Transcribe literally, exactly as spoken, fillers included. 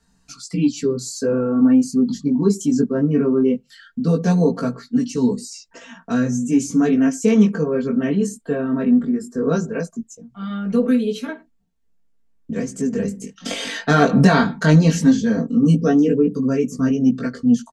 встречу с моей сегодняшней гостьей запланировали до того, как началось. Здесь Марина Овсянникова, журналист. Марина, приветствую вас. Здравствуйте. Добрый вечер. Здрасте, здрасте. Да, конечно же, мы планировали поговорить с Мариной про книжку